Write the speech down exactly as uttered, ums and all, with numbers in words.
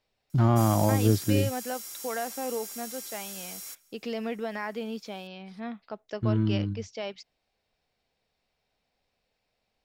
हाँ हाँ, इस पे ऑब्वियसली। मतलब थोड़ा सा रोकना तो चाहिए। एक लिमिट बना देनी चाहिए, हाँ, कब तक और कै- हम्म। किस टाइप